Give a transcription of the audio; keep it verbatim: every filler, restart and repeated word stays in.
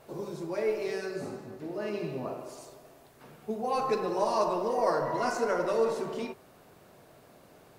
whose way is blameless, who walk in the law of the Lord. Blessed are those who keep